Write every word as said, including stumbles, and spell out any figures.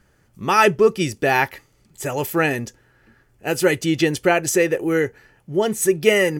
MyBookie's back. Tell a friend. That's right, D Gens. Proud to say that we're once again